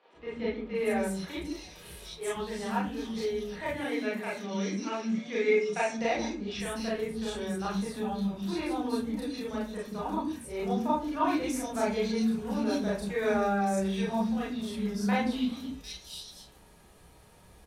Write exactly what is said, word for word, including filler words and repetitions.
spécialité euh, frites. Et en général, je fais très bien les pâtes Maurice, ainsi que les pastèques. Et je suis installée sur le marché de Menton tous les vendredis depuis le mois de septembre. Et mon sentiment, il est qu'on va gagner tout le monde parce que euh, Jurançon est une ville magnifique.